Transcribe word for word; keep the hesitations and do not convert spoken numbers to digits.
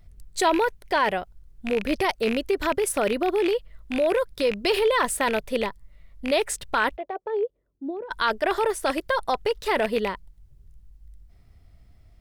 ଚମତ୍କାର! ମୁଭିଟା ଏମିତି ଭାବେ ସରିବ ବୋଲି ମୋର କେବେ ହେଲେ ଆଶା ନଥିଲା । ନେକ୍ସଟ୍ ପାର୍ଟ୍‌ଟା ପାଇଁ ମୋର ଆଗ୍ରହର ସହିତ ଅପେକ୍ଷା ରହିଲା ।